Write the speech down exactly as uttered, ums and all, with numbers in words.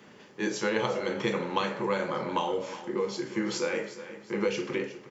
it's very hard to maintain a mic right in my mouth because it feels like maybe I should put it